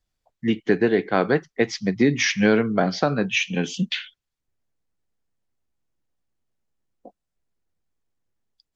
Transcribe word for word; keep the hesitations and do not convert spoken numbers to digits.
Ligde de rekabet etme diye düşünüyorum ben. Sen ne düşünüyorsun?